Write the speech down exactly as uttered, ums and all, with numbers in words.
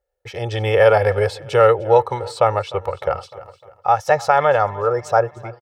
engineer at A W S. Joe, welcome so much to the podcast. Uh, thanks, Simon. I'm really excited to be